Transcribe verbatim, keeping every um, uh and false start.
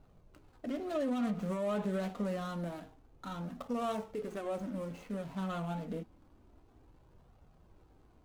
I didn't really want to draw directly on the on the cloth because I wasn't really sure how I wanted it